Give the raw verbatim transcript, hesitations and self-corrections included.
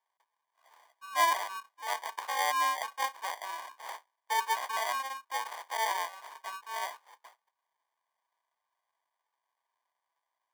Then, let a calming azuffa in it, so this moment is stillness and bliss.